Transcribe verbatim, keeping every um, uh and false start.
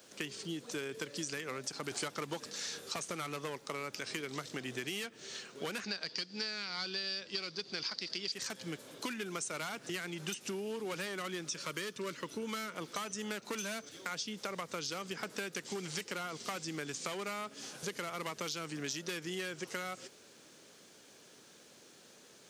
كيفية تركيز الهيئة الانتخابات في أقرب وقت، خاصة على ضوء القرارات الأخيرة للمحكمة الإدارية. ونحن أكدنا على إرادتنا الحقيقية في ختم كل المسارات، يعني الدستور والهيئة العليا للانتخابات والحكومة القادمة كلها عشية أربعة عشر جانفي، حتى تكون الذكرى القادمة للثورة ذكرى أربعة عشر جانفي المجيدة هذه ذكرى